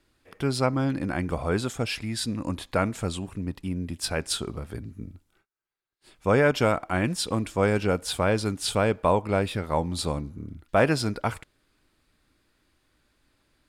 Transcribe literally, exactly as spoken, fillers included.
sammeln, in ein Gehäuse verschließen und dann versuchen, mit ihnen die Zeit zu überwinden. Voyager eins und Voyager zwei sind zwei baugleiche Raumsonden. Beide sind acht